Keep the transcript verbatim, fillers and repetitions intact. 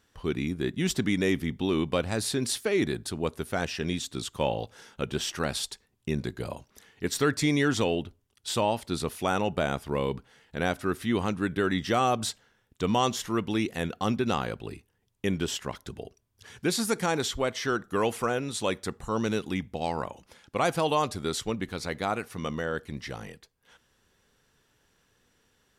hoodie that used to be navy blue but has since faded to what the fashionistas call a distressed indigo. It's thirteen years old, soft as a flannel bathrobe, and after a few hundred dirty jobs, demonstrably and undeniably indestructible. This is the kind of sweatshirt girlfriends like to permanently borrow, but I've held on to this one because I got it from American Giant.